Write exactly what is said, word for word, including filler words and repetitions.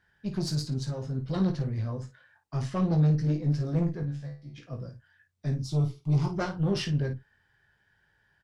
ecosystems health and planetary health are fundamentally interlinked and affect each other. And so if we have that notion that